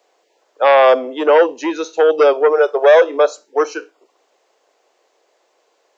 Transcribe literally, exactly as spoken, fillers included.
Um, you know, Jesus told the woman at the well, you must worship